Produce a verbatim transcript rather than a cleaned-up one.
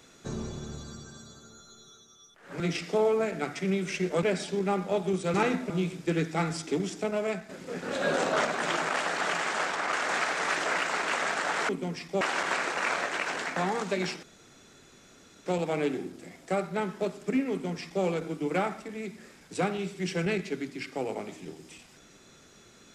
V škole, načinivši one su nam oduzeli najprijih diletantske ustanove. Pa onda i školovane ljude. Kad nam pod prinudom škole budu vratili, za njih više neće biti školovanih ljudi.